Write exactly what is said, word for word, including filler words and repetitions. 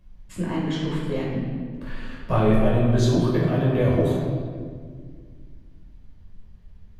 eingestuft werden? Bei einem Besuch in einem der Hoch